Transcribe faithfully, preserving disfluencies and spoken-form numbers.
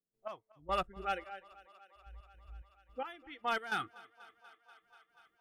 Oh, a lot of people about it, guys. Try and beat my round.